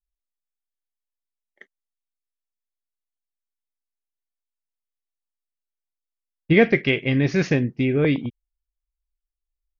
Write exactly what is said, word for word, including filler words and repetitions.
Fíjate que en ese sentido, y,